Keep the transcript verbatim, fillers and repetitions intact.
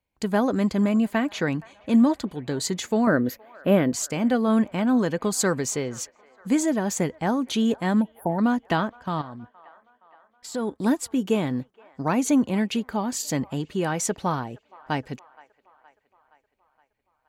development and manufacturing in multiple dosage forms, and standalone analytical services. Visit us at L G M pharma dot com. So let's begin. Rising Energy Costs and A P I Supply by Pat-